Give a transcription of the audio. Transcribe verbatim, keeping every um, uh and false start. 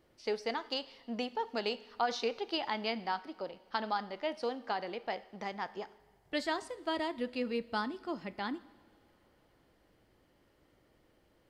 शिवसेना के दीपक मले और क्षेत्र के अन्य नागरिकों ने हनुमान नगर जोन कार्यालय पर धरना दिया। प्रशासन द्वारा रुके हुए पानी को हटाने